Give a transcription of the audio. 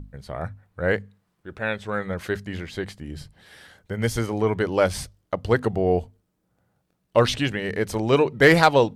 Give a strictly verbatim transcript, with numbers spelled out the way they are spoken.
parents are, right? Your parents were in their fifties or sixties, then this is a little bit less applicable. Or excuse me, it's a little, they have a